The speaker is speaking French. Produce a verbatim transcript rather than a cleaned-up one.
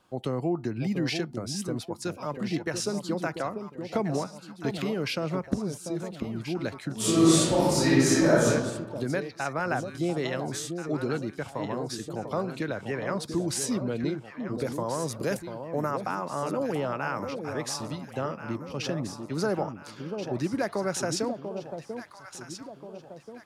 ont un rôle de leadership dans le système sportif, en plus des personnes qui ont à cœur, comme moi, de créer un changement positif au niveau de la culture sportive, c'est-à-dire de mettre avant la bienveillance au-delà des performances et de comprendre que la bienveillance peut aussi mener aux performances. Bref, on en parle en long et en large avec Sylvie dans les prochaines minutes. Et vous allez voir, au début de la conversation,